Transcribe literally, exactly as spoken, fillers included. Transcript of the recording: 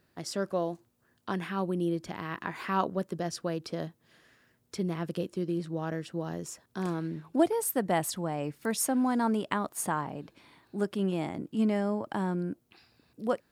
I circle on how we needed to act, or how what the best way to to navigate through these waters was. Um, what is the best way for someone on the outside looking in? You know, um, what